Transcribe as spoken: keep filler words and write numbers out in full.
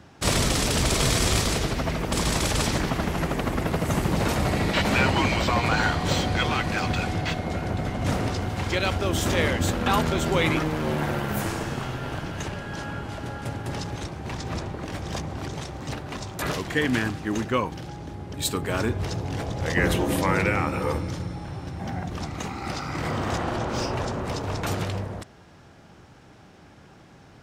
That one was on the house. Good luck, Delta. Get up those stairs. Alpha's waiting. Okay, man. Here we go. You still got it? I guess we'll find out, huh?